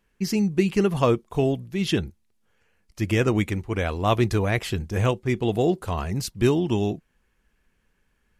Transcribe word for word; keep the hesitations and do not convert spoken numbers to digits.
amazing beacon of hope called Vision. Together we can put our love into action to help people of all kinds build or